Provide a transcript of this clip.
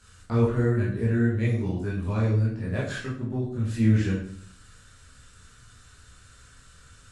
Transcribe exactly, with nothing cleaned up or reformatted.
outer and inner mingled in violent, inextricable confusion.